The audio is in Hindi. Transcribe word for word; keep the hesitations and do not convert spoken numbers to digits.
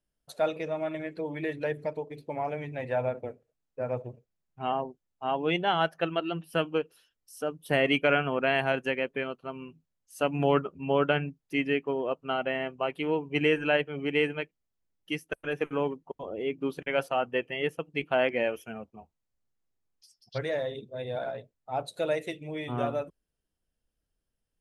आजकल के जमाने में तो विलेज लाइफ का तो किसको मालूम ही नहीं ज्यादा कर ज्यादा तो। हाँ हाँ, वही ना, आजकल मतलब सब सब शहरीकरण हो रहा है हर जगह पे, मतलब सब मोड मॉडर्न चीजें को अपना रहे हैं। बाकी वो विलेज लाइफ में, विलेज में किस तरह से लोग को एक दूसरे का साथ देते हैं, ये सब दिखाया गया है उसमें, मतलब। बढ़िया है भाई यार। आजकल ऐसी मूवी हाँ ज्यादा